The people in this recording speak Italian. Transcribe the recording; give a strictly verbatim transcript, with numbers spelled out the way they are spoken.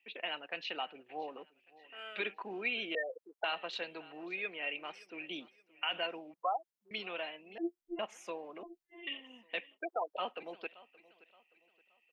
e hanno cancellato il volo. Per cui eh, stava facendo buio, mi è rimasto lì ad Aruba, minorenne, da solo. E però ho fatto molto